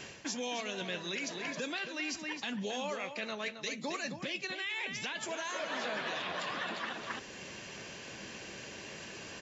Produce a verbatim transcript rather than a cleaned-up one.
There's war in the Middle East. The Middle East and war are kind of like, they go to bacon and eggs. That's what happens out there.